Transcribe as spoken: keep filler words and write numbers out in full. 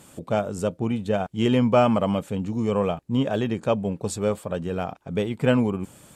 u ka Zaporijia yelenba maramafɛnjugu yɔrɔ la ni ale de ka bon kosɛbɛ farajɛla a bɛ Ukraine woro